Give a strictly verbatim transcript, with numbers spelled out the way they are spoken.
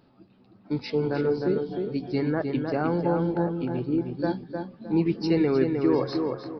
inshingano ze rigena ibyangombwa ibiribwa n ibikenewe byose